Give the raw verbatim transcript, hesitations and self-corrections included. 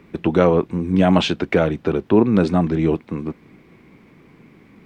Тогава нямаше така литература, не знам дали